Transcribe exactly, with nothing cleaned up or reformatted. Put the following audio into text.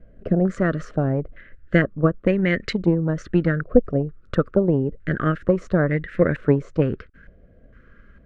becoming satisfied that what they meant to do must be done quickly, took the lead, and off they started for a free state.